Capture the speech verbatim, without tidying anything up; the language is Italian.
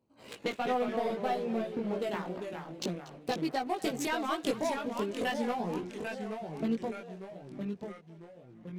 le parole un po' più moderate, cioè, capite? A volte siamo anche pochi tra di noi.